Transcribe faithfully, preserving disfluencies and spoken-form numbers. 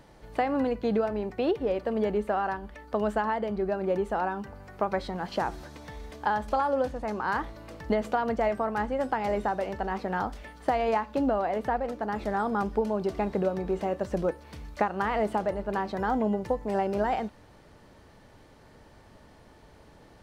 Saya memiliki dua mimpi, yaitu menjadi seorang pengusaha dan juga menjadi seorang professional chef. Uh, setelah lulus S M A dan setelah mencari informasi tentang Elizabeth International, saya yakin bahwa Elizabeth International mampu mewujudkan kedua mimpi saya tersebut. Karena Elizabeth International memupuk nilai-nilai